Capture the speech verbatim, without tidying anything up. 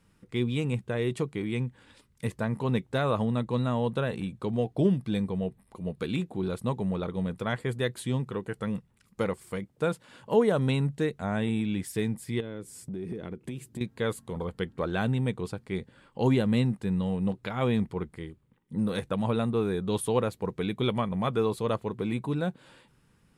qué bien está hecho, qué bien están conectadas una con la otra y cómo cumplen como, como películas, ¿no? Como largometrajes de acción, creo que están perfectas. Obviamente hay licencias de, artísticas con respecto al anime, cosas que obviamente no, no caben porque no, estamos hablando de dos horas por película, bueno, más de dos horas por película.